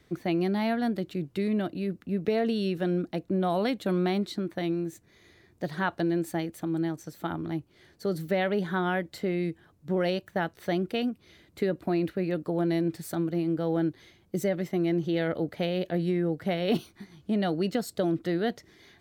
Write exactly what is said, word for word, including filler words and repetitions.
thing in Ireland that you do not, you, you barely even acknowledge or mention things that happen inside someone else's family. So it's very hard to break that thinking to a point where you're going into somebody and going, is everything in here okay? Are you okay? You know, we just don't do it.